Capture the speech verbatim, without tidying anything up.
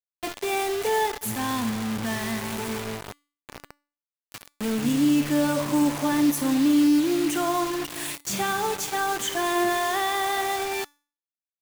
边的苍白，有一个呼唤从冥中悄悄传来。